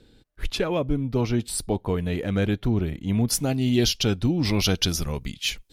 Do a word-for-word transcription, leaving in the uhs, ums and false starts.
Chciałabym dożyć spokojnej emerytury i móc na niej jeszcze dużo rzeczy zrobić.